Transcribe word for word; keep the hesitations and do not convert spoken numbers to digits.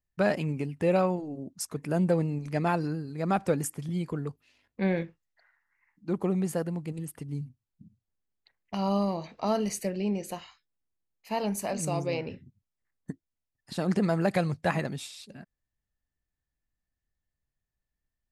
بقى انجلترا واسكتلندا والجماعه الجماعه بتوع الاسترليني كله، امم. دول كلهم بيستخدموا الجنيه الاسترليني. اه اه الاسترليني صح. فعلا سؤال بالظبط. صعباني. عشان قلت المملكه المتحده مش